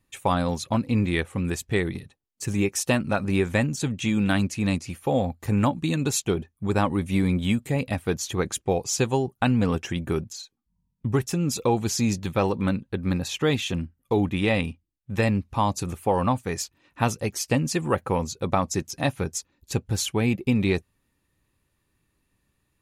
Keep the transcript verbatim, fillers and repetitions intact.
files on India from this period, to the extent that the events of June nineteen eighty-four cannot be understood without reviewing U K efforts to export civil and military goods. Britain's Overseas Development Administration, O D A, then part of the Foreign Office, has extensive records about its efforts to persuade India